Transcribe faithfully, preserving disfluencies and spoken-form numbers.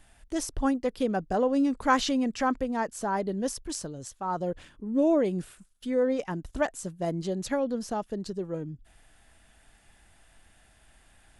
this point there came a bellowing and crashing and tramping outside, and Miss Priscilla's father, roaring fury and threats of vengeance, hurled himself into the room.